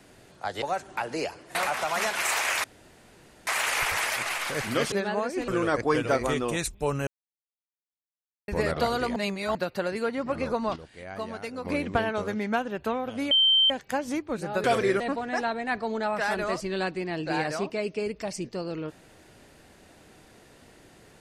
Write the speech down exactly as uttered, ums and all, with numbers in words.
Allí al día. Hasta mañana. No se poner una cuenta pero, cuando... ¿Qué, qué es poner? De todos los movimientos, te lo digo yo porque no, como, haya, como tengo que ir para los de mi madre todos los días, casi, pues no, entonces... Te pone la vena como una bajante claro, si no la tiene al día, claro. Así que hay que ir casi todos los...